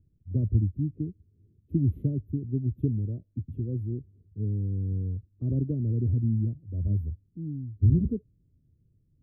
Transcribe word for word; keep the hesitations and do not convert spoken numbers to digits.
bwa politike cy'ubushake bwo gukemura ikibazo abarwana bari hariya babaza.